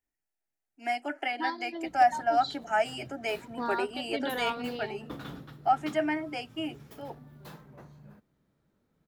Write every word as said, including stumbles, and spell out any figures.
मेरे को ट्रेलर हाँ देख के मैंने तो ऐसा सुना लगा कुछ। कि भाई ये तो देखनी हाँ पड़ेगी, ये कितनी तो देखनी डरावनी है। पड़ेगी। और फिर जब मैंने देखी तो